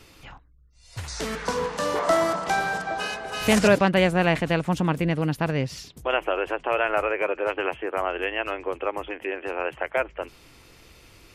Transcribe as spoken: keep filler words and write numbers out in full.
Centro de pantallas de la E G T, Alfonso Martínez, buenas tardes. Buenas tardes. Hasta ahora en la red de carreteras de la Sierra Madrileña no encontramos incidencias a destacar, tanto